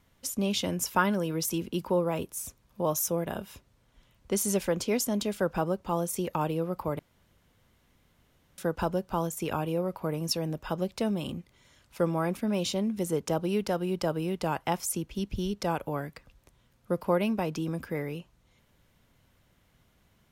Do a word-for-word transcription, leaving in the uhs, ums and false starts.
First Nations finally receive equal rights. Well, sort of. This is a Frontier Center for Public Policy audio recording. For public policy audio recordings are in the public domain. For more information, visit w w w dot f c p p dot org. Recording by Dee McCreary.